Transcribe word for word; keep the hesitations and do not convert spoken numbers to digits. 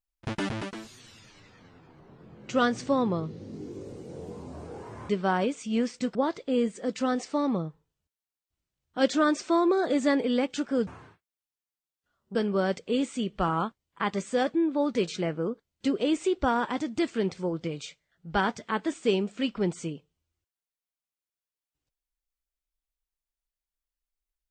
Transformer. Device used to. What is a transformer? A transformer is an electrical convert A C power at a certain voltage level to A C power at a different voltage, but at the same frequency.